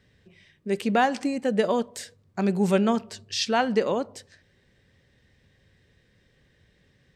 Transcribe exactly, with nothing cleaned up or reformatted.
וקיבלתי את הדעות המגוונות, שלל דעות,